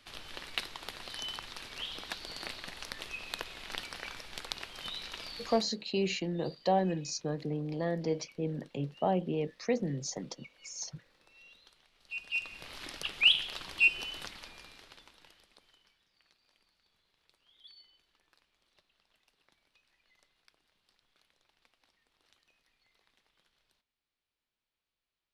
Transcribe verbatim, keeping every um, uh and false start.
The prosecution of diamond smuggling landed him a five-year prison sentence.